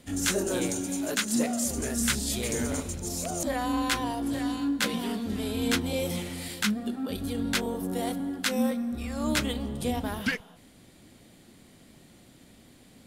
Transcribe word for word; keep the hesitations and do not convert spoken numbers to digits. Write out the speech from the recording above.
Send a text message, girl. Stop, wait a minute. The way you move that, girl, you didn't get my